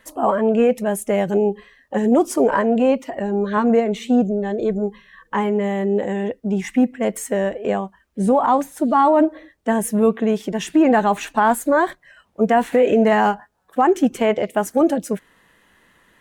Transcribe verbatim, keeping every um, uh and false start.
Bau angeht, was deren äh, Nutzung angeht, ähm, haben wir entschieden, dann eben einen, äh, die Spielplätze eher so auszubauen, dass wirklich das Spielen darauf Spaß macht und dafür in der Quantität etwas runterzufahren.